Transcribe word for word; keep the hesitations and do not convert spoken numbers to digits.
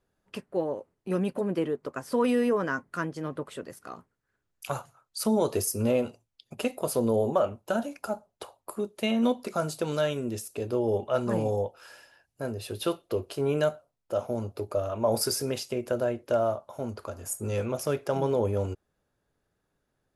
結構読み込んでるとか、そういうような感じの読書ですか？あ、そうですね。結構その、まあ、誰か特定のって感じでもないんですけど、あはい。の、なんでしょう、ちょっと気になった本とか、まあ、おすすめしていただいた本とかですね、まあ、そういったうん。ものを読ん